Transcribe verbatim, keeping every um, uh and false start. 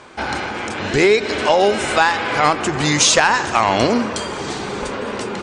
Big old fat contribution on